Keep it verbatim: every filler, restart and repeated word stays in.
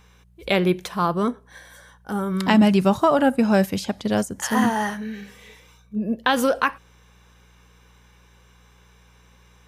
erlebt habe. Ähm, Einmal die Woche oder wie häufig habt ihr da Sitzungen? Ähm, also ak-